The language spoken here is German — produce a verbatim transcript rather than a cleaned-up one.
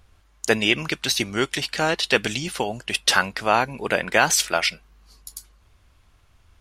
Daneben gibt es die Möglichkeit der Belieferung durch Tankwagen oder in Gasflaschen.